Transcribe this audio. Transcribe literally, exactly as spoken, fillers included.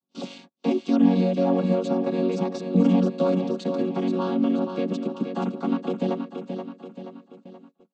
Penkkiurheilijoiden ja urheilusankarien lisäksi urheilutoimitukset ympäri maailman ovat tietystikin tarkkana etelämä.